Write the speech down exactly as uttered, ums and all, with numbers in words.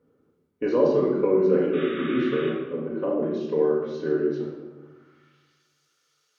He is also a co-executive producer of the Comedy Store series.